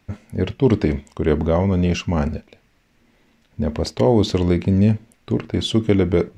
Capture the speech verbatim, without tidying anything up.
ir turtai, kurie apgauna neišmanėlį. Nepastovus ir laikini turtai sukelia